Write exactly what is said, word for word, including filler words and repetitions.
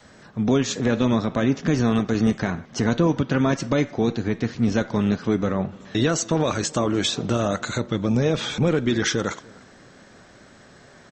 Больш вядомага палітыка Зенона Пазняка. Ці гатовы падтрымаць байкот гэтых незаконных выбараў? Я з павагай стаўлюсь да ка ха пэ бэ эн эф. Мы рабілі шэраг